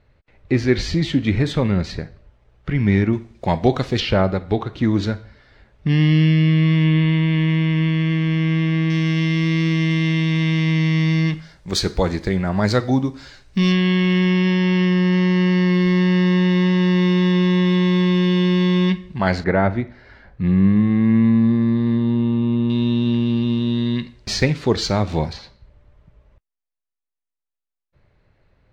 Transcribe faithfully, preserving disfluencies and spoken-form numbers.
Exercício de ressonância. Primeiro, com a boca fechada, boca que usa. Você pode treinar mais agudo. Mais grave. Sem forçar a voz.